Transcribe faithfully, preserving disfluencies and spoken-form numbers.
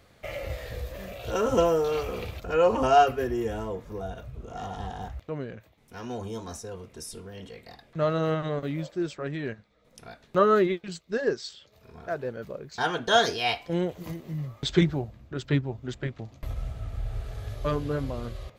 Uh, I don't have any health left. Ah. Come here. I'm gonna heal myself with the syringe I got. No, no, no, no. Use this right here. Right. No, no, use this. Right. God damn it, Bugs. I haven't done it yet. Mm -mm -mm. There's people. There's people. There's people. Oh, never mind.